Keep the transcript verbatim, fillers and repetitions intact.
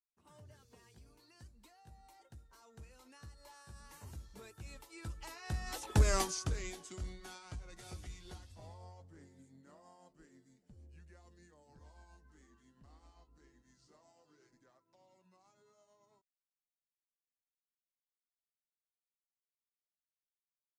Hold up now, you look good. I will not lie. But if you ask where I'm staying tonight, I gotta be like, oh baby, no baby, you got me all wrong, baby. My baby's already got all of my love.